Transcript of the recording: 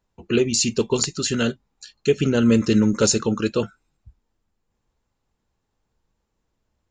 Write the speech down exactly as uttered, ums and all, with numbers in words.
plebiscito constitucional que finalmente nunca se concretó.